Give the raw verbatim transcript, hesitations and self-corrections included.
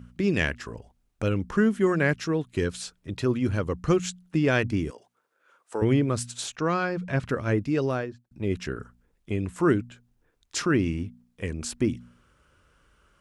Be natural, but improve your natural gifts until you have approached the ideal. For we must strive after idealized nature in fruit, tree, and speech.